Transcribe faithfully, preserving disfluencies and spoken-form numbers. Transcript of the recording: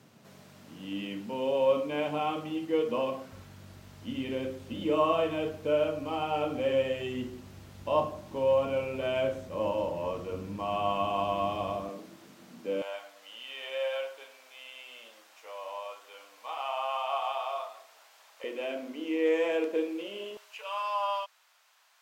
Ибо нехамигдах írt fiajnette mellé, akkor lesz az már. De miért nincs az már? De miért nincs